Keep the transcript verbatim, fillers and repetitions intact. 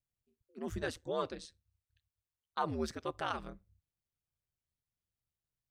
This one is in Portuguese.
E no fim das contas, a música tocava.